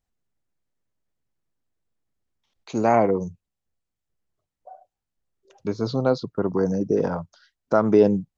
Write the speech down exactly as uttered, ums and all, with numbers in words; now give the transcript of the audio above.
Claro, esa es una súper buena idea. También